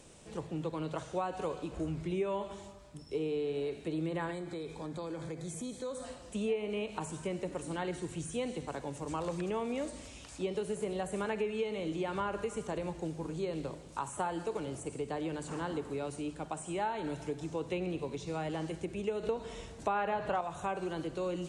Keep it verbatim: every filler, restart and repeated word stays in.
junto con otras cuatro y cumplió eh, primeramente con todos los requisitos, tiene asistentes personales suficientes para conformar los binomios y entonces en la semana que viene, el día martes, estaremos concurriendo a Salto con el Secretario Nacional de Cuidados y Discapacidad y nuestro equipo técnico que lleva adelante este piloto para trabajar durante todo el